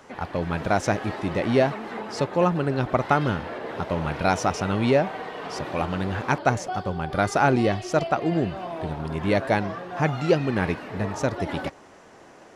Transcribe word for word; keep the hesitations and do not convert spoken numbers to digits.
atau Madrasah Ibtidaiyah, sekolah menengah pertama atau Madrasah Sanawiyah, sekolah menengah atas atau Madrasah Aliyah, serta umum dengan menyediakan hadiah menarik dan sertifikat.